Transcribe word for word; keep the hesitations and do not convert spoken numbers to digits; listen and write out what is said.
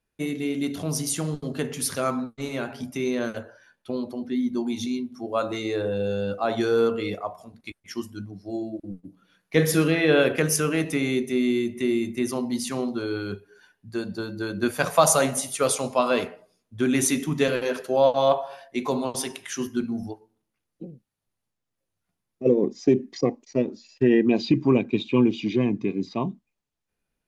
les, les, les transitions auxquelles tu serais amené à quitter euh, ton, ton pays d'origine pour aller euh, ailleurs et apprendre quelque chose de nouveau? Quelles seraient, euh, quelles seraient tes, tes, tes, tes ambitions de, de, de, de, de faire face à une situation pareille, de laisser tout derrière toi et commencer quelque chose de nouveau? Alors, c'est, ça- ça- c'est, merci pour la question, le sujet est intéressant.